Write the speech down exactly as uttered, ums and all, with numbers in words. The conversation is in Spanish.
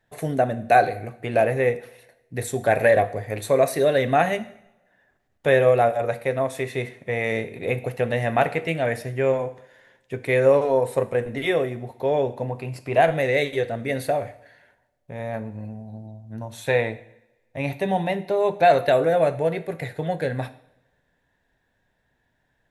fundamentales, los pilares de, de su carrera. Pues él solo ha sido la imagen, pero la verdad es que no, sí, sí. Eh, en cuestiones de marketing, a veces yo, yo quedo sorprendido y busco como que inspirarme de ello también, ¿sabes? Em, no sé. En este momento, claro, te hablo de Bad Bunny porque es como que el más